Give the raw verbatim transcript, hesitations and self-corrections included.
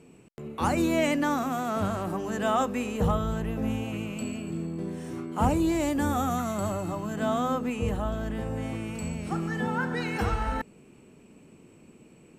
आइए ना हमरा बिहार में, आइए ना हमरा बिहार में, हमरा बिहार।